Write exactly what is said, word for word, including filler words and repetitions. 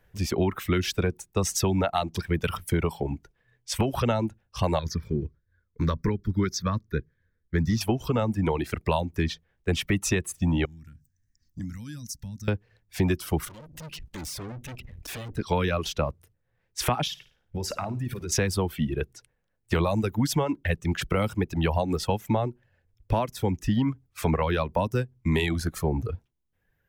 ins Ohr geflüstert, dass die Sonne endlich wieder vorkommt. Das Wochenende kann also kommen. Und apropos gutes Wetter, wenn dein Wochenende noch nicht verplant ist, dann spitze jetzt deine Ohren. Im Royals Baden findet von Freitag bis Sonntag die Fete Royal statt. Das Fest, das das Ende der Saison feiert. Die Yolanda Guzman hat im Gespräch mit dem Johannes Hoffmann, Part vom Team vom Royal Baden, mehr herausgefunden.